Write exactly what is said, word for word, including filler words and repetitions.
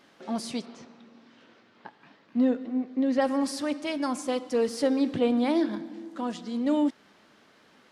Ensuite, nous, nous avons souhaité dans cette semi-plénière, quand je dis nous,